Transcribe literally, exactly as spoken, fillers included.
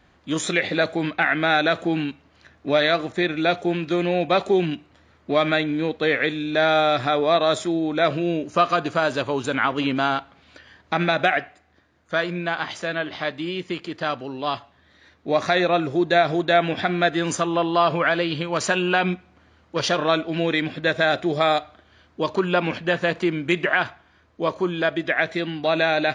يصلح لكم أعمالكم ويغفر لكم ذنوبكم ومن يطع الله ورسوله فقد فاز فوزا عظيما. أما بعد، فإن أحسن الحديث كتاب الله، وخير الهدى هدى محمد صلى الله عليه وسلم، وشر الأمور محدثاتها، وكل محدثة بدعة، وكل بدعة ضلالة،